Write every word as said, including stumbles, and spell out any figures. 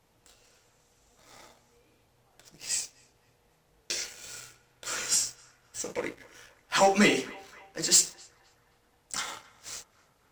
Please. Somebody help me. I just...